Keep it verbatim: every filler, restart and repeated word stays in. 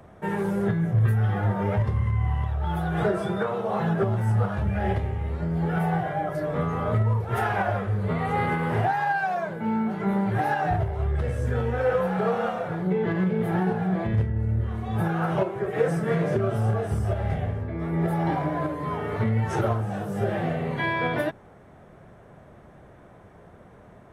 Cause no one knows my name. It's a little girl. I hope you miss me just the same. Just the same.